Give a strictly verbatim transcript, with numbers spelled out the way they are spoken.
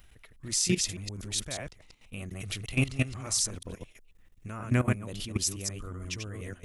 received him with respect, and entertained him hospitably, not knowing that he was the Emperor Majorian